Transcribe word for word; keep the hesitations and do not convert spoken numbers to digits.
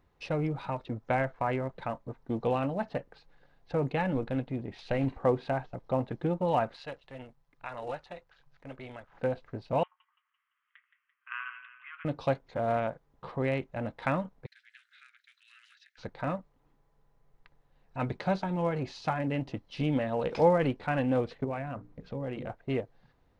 show you how to verify your account with Google Analytics. So again, we're going to do the same process. I've gone to Google, I've searched in Analytics, it's going to be my first result. And we're going to click uh, create an account because we don't have a Google Analytics account. And because I'm already signed into Gmail, it already kind of knows who I am. It's already up here.